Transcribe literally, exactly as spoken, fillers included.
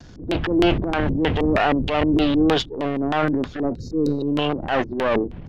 The colloquial and can be used in non-reflexive meaning as well.